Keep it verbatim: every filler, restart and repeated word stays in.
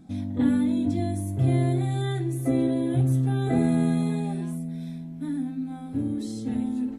I just can't seem to express my emotions.